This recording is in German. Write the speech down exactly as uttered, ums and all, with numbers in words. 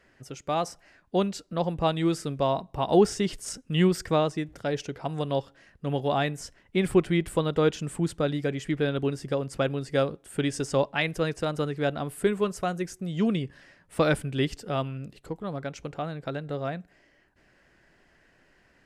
So Spaß. Und noch ein paar News, ein paar, paar Aussichts-News quasi. Drei Stück haben wir noch. Nummer eins, Infotweet von der Deutschen Fußballliga. Die Spielpläne in der Bundesliga und zweiten Bundesliga für die Saison einundzwanzig zweiundzwanzig werden am fünfundzwanzigsten Juni veröffentlicht. Ähm, ich gucke noch mal ganz spontan in den Kalender rein.